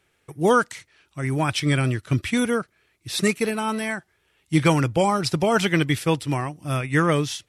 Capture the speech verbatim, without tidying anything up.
at work? Are you watching it on your computer? You sneaking it on there? You going to bars? The bars are going to be filled tomorrow. Uh, Euros